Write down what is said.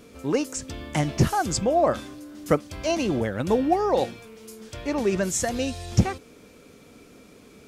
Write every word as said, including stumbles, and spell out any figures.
leaks, and tons more from anywhere in the world. It'll even send me text